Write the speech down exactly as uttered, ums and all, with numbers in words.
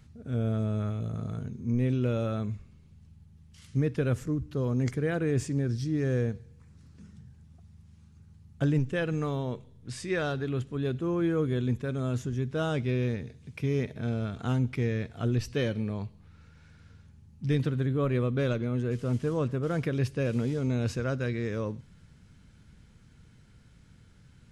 eh, nel mettere a frutto, nel creare sinergie all'interno sia dello spogliatoio che all'interno della società che, che eh, anche all'esterno. Dentro Trigoria, vabbè, l'abbiamo già detto tante volte, però anche all'esterno. Io nella serata che ho